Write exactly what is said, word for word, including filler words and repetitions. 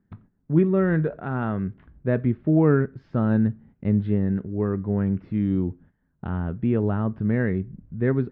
we learned um, that before Sun and Jin were going to uh, be allowed to marry, there was